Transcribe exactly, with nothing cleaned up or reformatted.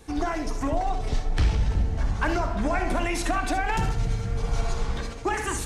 Ninth floor? And not one police car turn up? Where's the